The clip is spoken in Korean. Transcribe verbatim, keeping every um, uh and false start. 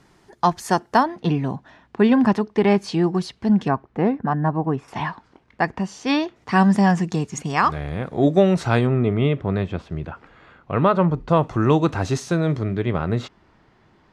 없었던 일로 볼륨 가족들의 지우고 싶은 기억들 만나보고 있어요. 낙타씨, 다음 사연 소개해주세요. 네, 오공사육 님이 보내주셨습니다. 얼마 전부터 블로그 다시 쓰는 분들이 많으시